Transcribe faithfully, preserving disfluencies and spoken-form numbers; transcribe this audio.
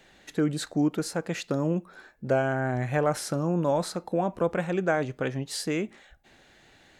eu discuto essa questão da relação nossa com a própria realidade, para a gente ser